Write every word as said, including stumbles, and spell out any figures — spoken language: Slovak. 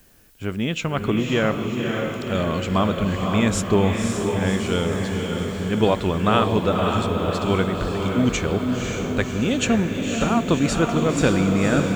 Že v niečom ako ľudia, že máme tu nejaké miesto, že nebola to len náhoda, že sme boli stvorení pre taký účel, tak v niečom táto vysvetľovacia línia